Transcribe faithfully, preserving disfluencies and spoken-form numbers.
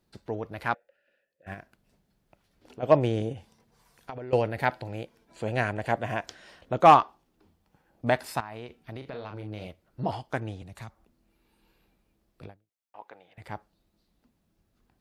สปรูตนะครับนะฮะแล้วก็มีอะบาโลนนะครับตรงนี้สวยงามนะครับนะฮะแล้วก็แบ็กไซด์อันนี้เป็นลามิเนตมอฮอกกานีนะครับเป็นลามิเนตมอฮอกกานีนะครับ